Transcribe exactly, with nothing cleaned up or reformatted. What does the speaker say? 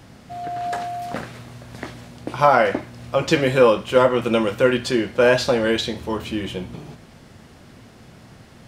Hi, I'm Timmy Hill, driver of the number thirty-two Fast Lane Racing Ford Fusion.